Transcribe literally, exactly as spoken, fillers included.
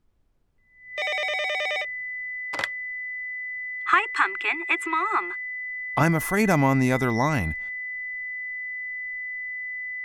Hi, Pumpkin. It's Mom. I'm afraid I'm on the other line.